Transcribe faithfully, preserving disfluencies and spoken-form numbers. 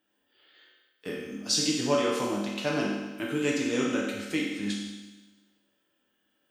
Øhm, og så gik det hurtigt op for mig, det kan man. Man kunne ikke rigtig lave den der café-fest.